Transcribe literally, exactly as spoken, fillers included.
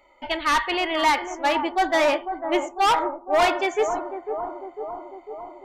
I can happily relax. Why? Because the response O H S is